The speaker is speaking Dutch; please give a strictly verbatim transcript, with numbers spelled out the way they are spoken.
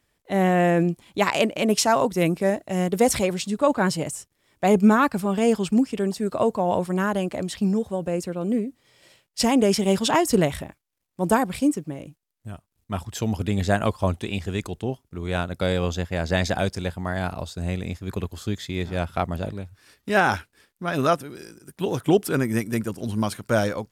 Um, ja, en, en ik zou ook denken, uh, de wetgever is natuurlijk ook aan zet. Bij het maken van regels moet je er natuurlijk ook al over nadenken. En misschien nog wel beter dan nu. Zijn deze regels uit te leggen? Want daar begint het mee. Ja, maar goed, sommige dingen zijn ook gewoon te ingewikkeld, toch? Ik bedoel, ja, dan kan je wel zeggen, ja, zijn ze uit te leggen? Maar ja, als het een hele ingewikkelde constructie is, ja, ga het maar eens uitleggen. Ja, maar inderdaad, het klopt. En ik denk, denk dat onze maatschappij ook